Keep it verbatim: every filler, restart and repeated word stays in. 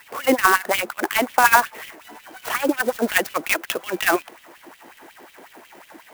Kulinarik und einfach zeigen, was es uns als so gibt. Und ähm,